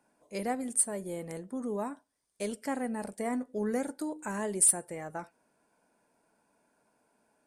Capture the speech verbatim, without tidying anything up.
Erabiltzaileen helburua elkarren artean ulertu ahal izatea da.